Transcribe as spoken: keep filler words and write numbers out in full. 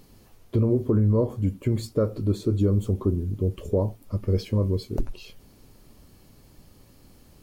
De nombreux polymorphes du tungstate de sodium sont connus, dont trois à pression atmosphérique.